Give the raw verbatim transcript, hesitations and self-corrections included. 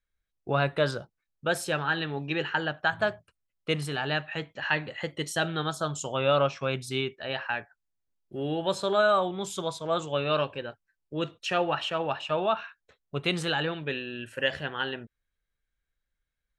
وهكذا. بس يا معلم، وتجيب الحله بتاعتك، تنزل عليها بحته حاجه، حته سمنه مثلا صغيره، شويه زيت، اي حاجه، وبصلايه او نص بصلايه صغيره كده، وتشوح شوح شوح، وتنزل عليهم بالفراخ يا معلم.